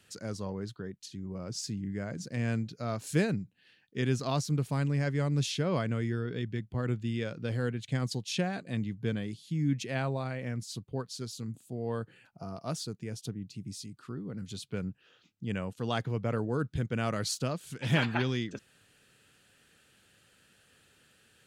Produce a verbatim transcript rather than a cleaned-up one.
As always, great to uh, see you guys. And uh, Finn, it is awesome to finally have you on the show. I know you're a big part of the uh, the Heritage Council chat, and you've been a huge ally and support system for uh, us at the S W T V C crew, and have just been, you know, for lack of a better word, pimping out our stuff and really